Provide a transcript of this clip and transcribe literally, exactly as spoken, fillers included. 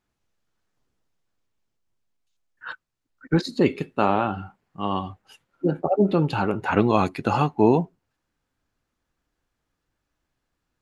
그럴 수도 있겠다. 어. 근데 쌀은 좀 다른 다른 것 같기도 하고.